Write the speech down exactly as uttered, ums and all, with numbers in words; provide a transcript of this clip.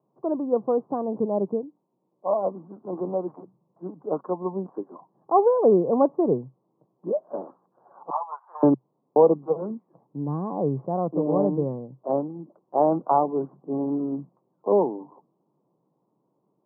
It's going to be your first time in Connecticut? Oh, I was just in Connecticut a couple of weeks ago. Oh, really? In what city? Yeah. I was in Waterbury. Nice. Shout out to and, Waterbury. And, and I was in, oh,